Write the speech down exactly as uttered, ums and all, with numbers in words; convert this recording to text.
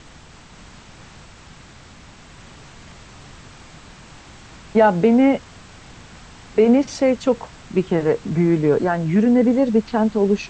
Ya beni beni şey çok bir kere büyülüyor. Yani yürünebilir bir kent oluşu